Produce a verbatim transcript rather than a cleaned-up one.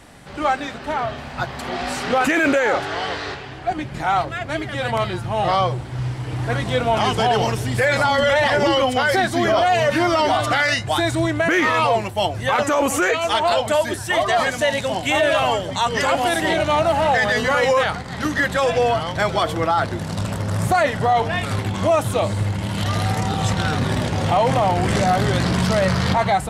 Do I need to call? I told you. Get in there. Let me call. Let me get him on his home. Oh. Let me get him on his home. They want to see Since we married. Get on tape. Since we married. on the phone. October sixth? October sixth. They said they're going to get it on. I'm going to get him on the home. And then you know what? You get your boy and watch what I do. Say, bro. What's up? Hold on. We out here at the track. I got some.